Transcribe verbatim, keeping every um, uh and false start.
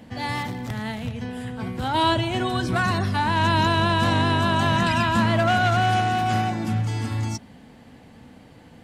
That night, I thought it was right.